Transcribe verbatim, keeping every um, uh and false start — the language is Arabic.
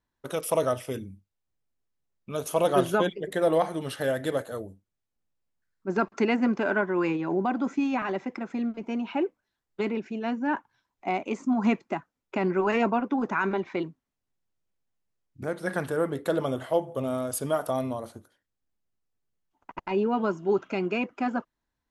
كده اتفرج على الفيلم. انك تتفرج على بالظبط الفيلم كده لوحده مش هيعجبك قوي. بالظبط، لازم تقرا الروايه. وبرضو في على فكره فيلم تاني حلو غير الفيل الازرق، آه اسمه هيبتا، كان روايه برضو واتعمل فيلم. ده ده كان تقريبا بيتكلم عن الحب، انا سمعت عنه على فكرة. ايوه مظبوط، كان جايب كذا